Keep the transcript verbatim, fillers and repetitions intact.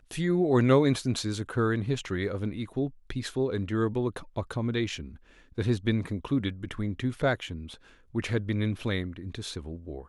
Few or no instances occur in history of an equal, peaceful, and durable ac- accommodation that has been concluded between two factions which had been inflamed into civil war.